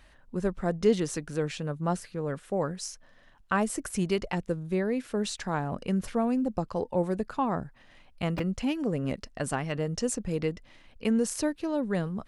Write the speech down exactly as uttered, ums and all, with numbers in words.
With a prodigious exertion of muscular force, I succeeded at the very first trial in throwing the buckle over the car and entangling it, as I had anticipated, in the circular rim